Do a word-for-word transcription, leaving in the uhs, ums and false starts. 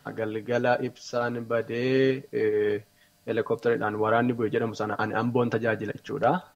galgala ibsaan badee helikopteriidhaan waraanni bu'ee jedhamu sana ani amboon tajaajila jechuudha.